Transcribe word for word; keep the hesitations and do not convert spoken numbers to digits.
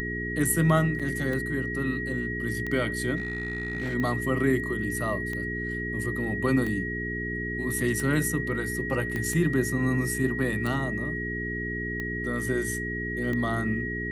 este man, el que había descubierto el, el principio de acción, el man fue ridiculizado, o sea, no fue como, bueno, y usted hizo esto, pero esto para qué sirve, eso no nos sirve de nada, ¿no? Entonces, el man